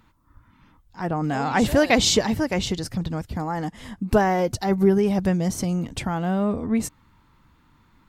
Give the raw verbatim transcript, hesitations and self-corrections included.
I don't know. Oh, I should. feel like I should. I feel like I should just come to North Carolina, but I really have been missing Toronto recently.